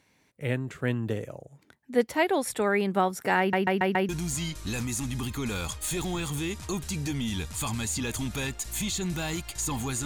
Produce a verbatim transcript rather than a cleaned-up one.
Anne Trindale. The title story involves Guy Douzy, La Maison du Bricoleur, Ferron Hervé, Optique deux mille, Pharmacie La Trompette, Fish and Bike, Sans Voisin.